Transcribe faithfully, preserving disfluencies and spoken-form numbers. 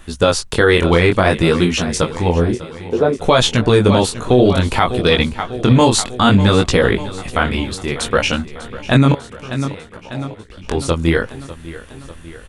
is thus carried away by the illusions of glory, is unquestionably the most cold and calculating, the most unmilitary, if I may use the expression, and the, and the, and the peoples of the earth.